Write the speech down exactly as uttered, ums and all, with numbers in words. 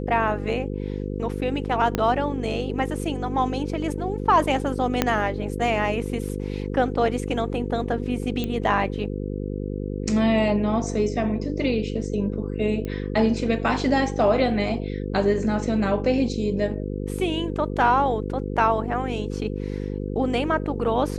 pra ver no filme que ela adora o Ney, mas assim, normalmente eles não fazem essas homenagens, né, a esses cantores que não têm tanta visibilidade. É, nossa, isso é muito triste, assim, porque a gente vê parte da história, né, às vezes nacional, perdida. Sim, total, total, realmente. O Ney Matogrosso,